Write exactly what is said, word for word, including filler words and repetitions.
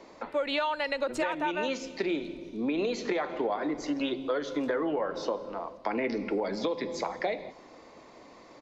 Dhe ministri, ministri aktual, i cili është i nderuar sot në panelin tuaj, zoti Cakaj,